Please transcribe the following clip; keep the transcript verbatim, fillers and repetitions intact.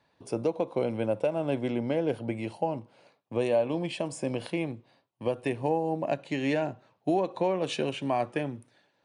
צדוק הכהן ונתן הנביא למלך בגיחון, ויעלו משם שמחים, ותהום הקריה, הוא הכל אשר שמעתם.